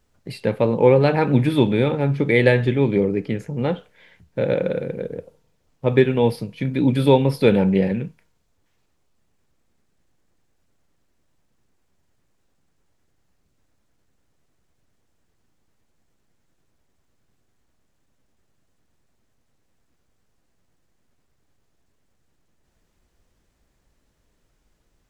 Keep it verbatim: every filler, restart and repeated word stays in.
işte falan. Oralar hem ucuz oluyor hem çok eğlenceli oluyor oradaki insanlar. Ee, Haberin olsun. Çünkü ucuz olması da önemli yani.